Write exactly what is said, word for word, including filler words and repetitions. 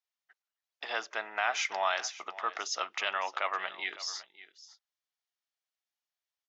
It has been nationalized for the purpose of general government use.